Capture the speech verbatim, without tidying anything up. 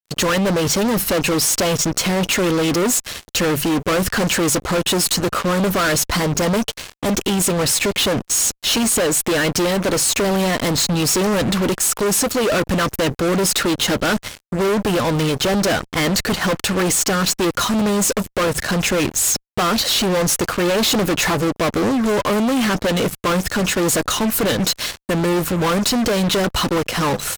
joined the meeting of federal, state and territory leaders to review both countries' approaches to the coronavirus pandemic and easing restrictions. She says the idea that Australia and New Zealand would exclusively open up their borders to each other will be on the agenda and could help to restart the economies of both countries. But she wants the creation of a travel bubble will only happen if both countries are confident the move won't endanger public health.